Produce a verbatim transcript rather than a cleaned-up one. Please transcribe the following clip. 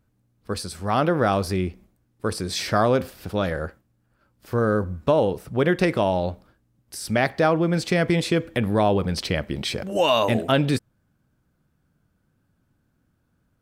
versus Ronda Rousey versus Charlotte Flair for both winner-take-all SmackDown Women's Championship and Raw Women's Championship. Whoa. And undis-